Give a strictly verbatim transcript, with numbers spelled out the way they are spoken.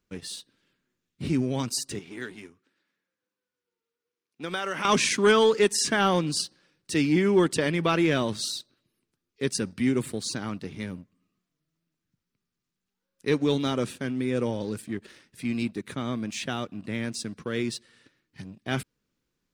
voice. He wants to hear you. No matter how shrill it sounds to you or to anybody else, it's a beautiful sound to him. It will not offend me at all if you if you need to come and shout and dance and praise and after